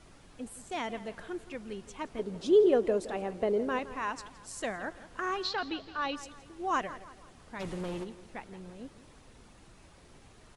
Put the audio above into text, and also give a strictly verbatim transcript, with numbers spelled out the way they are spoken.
Instead of the comfortably tepid, genial ghost I have been in my past, sir, I shall be iced water, cried the lady, threateningly.